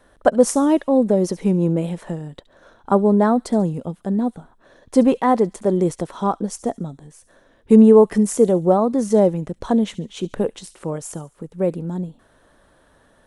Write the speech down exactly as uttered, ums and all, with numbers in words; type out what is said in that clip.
But beside all those of whom you may have heard, I will now tell you of another, to be added to the list of heartless stepmothers, whom you will consider well deserving the punishment she purchased for herself with ready money.